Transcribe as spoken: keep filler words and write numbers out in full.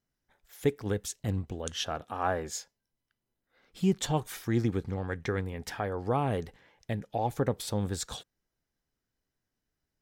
thick lips and bloodshot eyes. He had talked freely with Norma during the entire ride and offered up some of his clothes.